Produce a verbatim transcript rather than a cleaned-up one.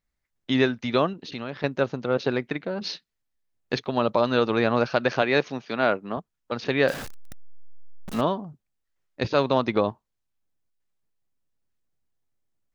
Y del tirón, si no hay gente a las centrales eléctricas, es como el apagón del otro día, ¿no? Deja- dejaría de funcionar, ¿no? Con sería, ¿no? Es automático.